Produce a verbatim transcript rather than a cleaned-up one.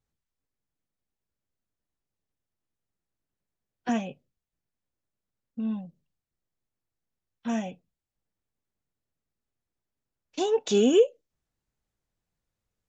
はい。うん。はい。天気。